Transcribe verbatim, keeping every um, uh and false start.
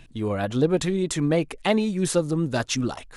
You are at liberty to make any use of them that you like.